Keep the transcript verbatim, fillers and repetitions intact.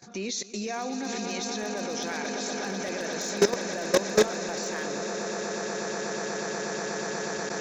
pis hi ha una finestra de dos arcs en degradació de doble vessant.